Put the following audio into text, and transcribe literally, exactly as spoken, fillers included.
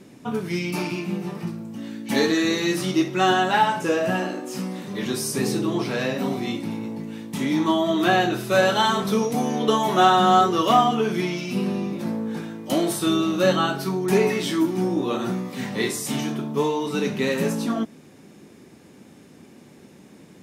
de vie. J'ai des idées plein la tête et je sais ce dont j'ai envie. Tu m'emmènes faire un tour dans ma drôle de vie. On se verra tous les jours. Et si je te pose des questions,